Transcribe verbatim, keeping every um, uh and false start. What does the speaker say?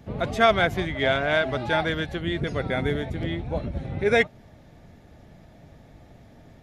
ਅੱਛਾ ਮੈਸੇਜ ਗਿਆ ਹੈ ਬੱਚਿਆਂ ਦੇ ਵਿੱਚ ਵੀ ਤੇ ਵੱਡਿਆਂ ਦੇ ਵਿੱਚ ਵੀ ਇਹਦਾ